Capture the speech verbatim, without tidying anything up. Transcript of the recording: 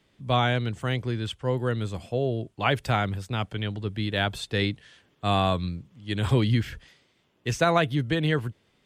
by them, and frankly, this program as a whole, lifetime, has not been able to beat App State. Um, you know, you've it's not like you've been here for